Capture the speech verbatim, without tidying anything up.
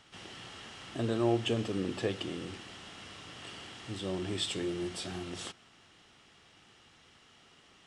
and an old gentleman taking his own history in its hands.